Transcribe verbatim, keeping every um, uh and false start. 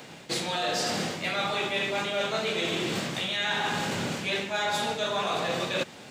Small s એમાં કોઈ ફેરફારની વાત નથી કરી. અહીંયા ફેરફાર શું કરવાનો છે તો કે